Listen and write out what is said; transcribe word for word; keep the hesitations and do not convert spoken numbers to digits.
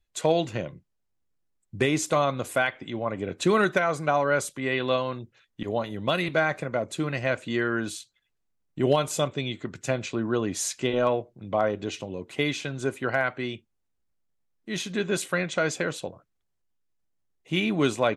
told him, based on the fact that you want to get a two hundred thousand dollars S B A loan, you want your money back in about two and a half years, you want something you could potentially really scale and buy additional locations if you're happy, you should do this franchise hair salon. He was like